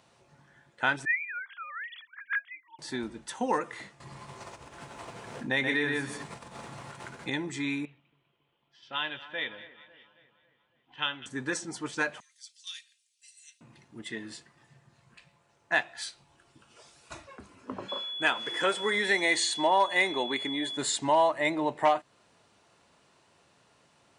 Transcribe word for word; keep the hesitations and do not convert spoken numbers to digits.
times to the torque, negative mg sine of theta, times the distance which that torque is applied, which is x. Now, because we're using a small angle, we can use the small angle approximation